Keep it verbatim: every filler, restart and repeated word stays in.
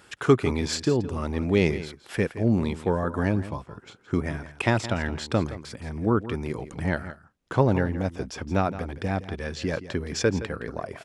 Cooking is still done in ways fit only for our grandfathers, who have cast-iron stomachs and worked in the open air. Culinary methods have not been adapted as yet to a sedentary life.